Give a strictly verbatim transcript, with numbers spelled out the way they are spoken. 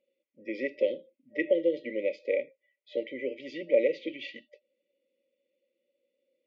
Des étangs, dépendances du monastère, sont toujours visibles à l'est du site.